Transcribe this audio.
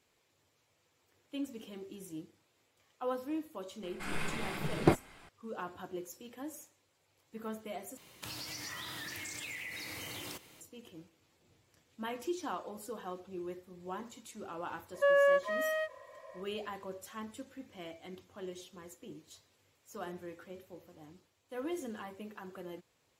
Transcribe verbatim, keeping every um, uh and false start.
things became easy. I was very fortunate to have friends who are public speakers because they are speaking. My teacher also helped me with one to two hour after school sessions where I got time to prepare and polish my speech. So I'm very grateful for them. The reason I think I'm gonna